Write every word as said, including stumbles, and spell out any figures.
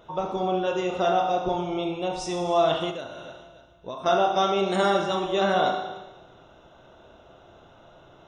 ربكم الذي خلقكم من نفس واحدة وخلق منها زوجها